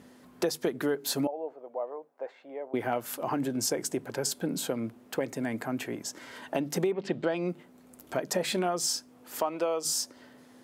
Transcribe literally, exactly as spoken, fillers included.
Disparate groups from all over the world. This year we have one hundred sixty participants from twenty-nine countries. And to be able to bring practitioners, funders,